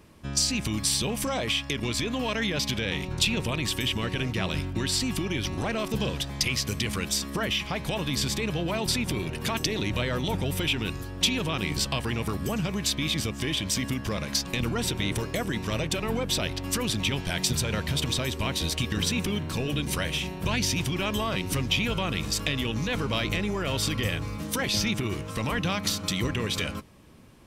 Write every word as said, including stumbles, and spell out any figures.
Seafood so fresh, it was in the water yesterday. Giovanni's Fish Market and Galley, where seafood is right off the boat. Taste the difference. Fresh, high-quality, sustainable wild seafood, caught daily by our local fishermen. Giovanni's, offering over one hundred species of fish and seafood products, and a recipe for every product on our website. Frozen gel packs inside our custom-sized boxes keep your seafood cold and fresh. Buy seafood online from Giovanni's, and you'll never buy anywhere else again. Fresh seafood, from our docks to your doorstep.